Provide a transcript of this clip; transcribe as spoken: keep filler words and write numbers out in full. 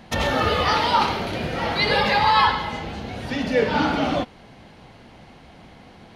C J